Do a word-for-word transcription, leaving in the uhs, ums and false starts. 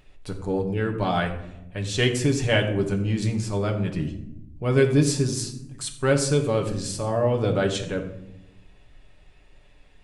to Gold nearby, and shakes his head with amusing solemnity. Whether this is expressive of his sorrow that I should have